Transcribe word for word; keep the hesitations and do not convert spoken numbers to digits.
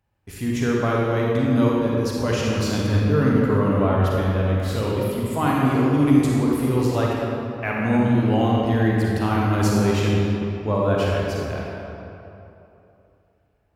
Future, by the way, do note that this question was sent in during the coronavirus pandemic, so if you find me alluding to what feels like abnormally long periods of time in isolation, well, that should answer that.